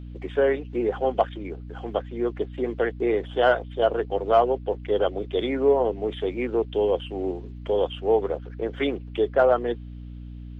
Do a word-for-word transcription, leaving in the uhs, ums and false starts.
dieciséis y dejó un vacío, dejó un vacío que siempre eh, se, ha, se ha recordado porque era muy querido, muy seguido, toda su, toda su obra. En fin, que cada mes